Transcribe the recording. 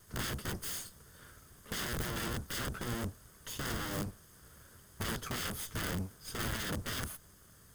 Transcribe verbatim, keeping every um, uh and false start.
twelve,